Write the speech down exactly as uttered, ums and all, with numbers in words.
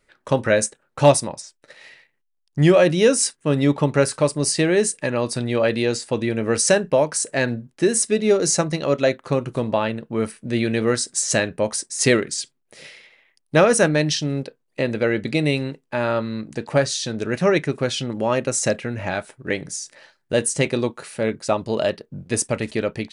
compressed Cosmos. New ideas for new Compressed Cosmos series and also new ideas for the Universe Sandbox, and this video is something I would like to combine with the Universe Sandbox series. Now, as I mentioned in the very beginning, um, the question, the rhetorical question, why does Saturn have rings? Let's take a look, for example, at this particular picture